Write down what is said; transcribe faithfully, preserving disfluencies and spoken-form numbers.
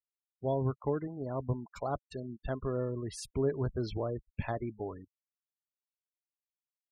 While recording the album, Clapton temporarily split with his wife, Pattie Boyd.